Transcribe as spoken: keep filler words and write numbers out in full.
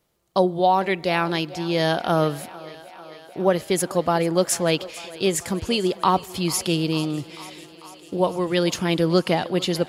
a watered down idea of what a physical body looks like is completely obfuscating what we're really trying to look at, which is the